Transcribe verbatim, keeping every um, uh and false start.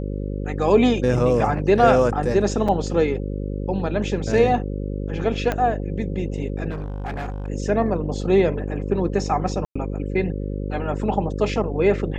رجعوا لي ايه ان هو ايه عندنا هو عندنا التاني؟ سينما مصريه. هم لام ايوه. شمسيه، اشغال شقه، البيت بيتي. انا انا السينما المصريه من ألفين وتسعة مثلا ولا من ألفين، لا، من ألفين وخمستاشر وهي في